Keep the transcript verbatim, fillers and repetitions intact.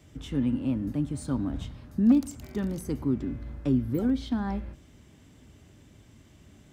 tuning in. Thank you so much. Meet Domi Sekudu, a very shy